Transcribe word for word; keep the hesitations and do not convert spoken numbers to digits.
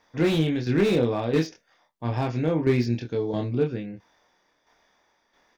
dream is realized, I'll have no reason to go on living.